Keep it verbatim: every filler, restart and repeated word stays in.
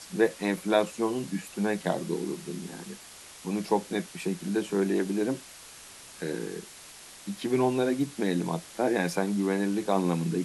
ve enflasyonun üstüne kârda olurdum yani. Bunu çok net bir şekilde söyleyebilirim. Ee, iki bin onlara gitmeyelim hatta. Yani sen güvenilirlik anlamında